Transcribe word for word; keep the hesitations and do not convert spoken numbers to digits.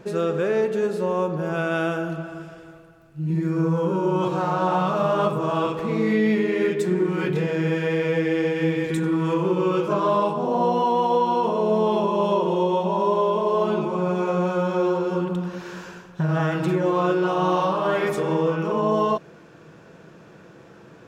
of ages, amen. You have appeared today to the whole world, and your light, O Lord.